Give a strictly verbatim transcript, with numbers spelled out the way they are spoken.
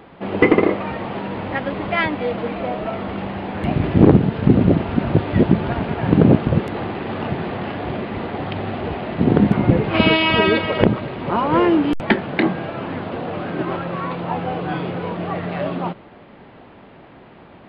那都是这样子直接的。